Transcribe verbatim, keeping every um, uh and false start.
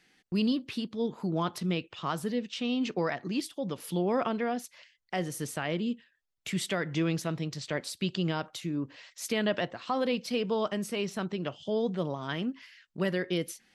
We need people who want to make positive change, or at least hold the floor under us as a society, to start doing something, to start speaking up, to stand up at the holiday table and say something, to hold the line, whether it's